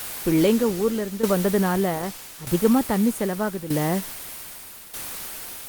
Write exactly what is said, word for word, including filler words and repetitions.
பிள்ளைங்க ஊர்ல இருந்து வந்ததுனால அதிகமா தண்ணி செலவாகுதுல்ல.